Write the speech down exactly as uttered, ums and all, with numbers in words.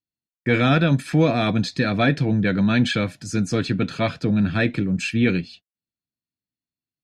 Gerade am Vorabend der Erweiterung der Gemeinschaft sind solche Betrachtungen heikel und schwierig.